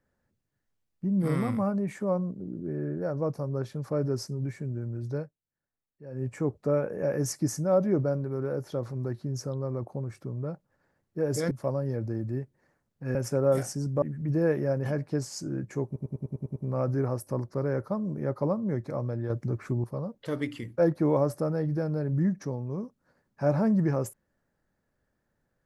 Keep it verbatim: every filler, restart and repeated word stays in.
Bilmiyorum ama Hmm. hani şu an e, yani vatandaşın faydasını düşündüğümüzde yani çok da ya eskisini arıyor. Ben de böyle etrafımdaki insanlarla konuştuğumda ya Ben eski falan yerdeydi. E, mesela ya siz ba- bir de yani herkes e, çok nadir hastalıklara yakan, yakalanmıyor ki ameliyatlık şu bu falan. tabii ki. Belki o hastaneye gidenlerin büyük çoğunluğu herhangi bir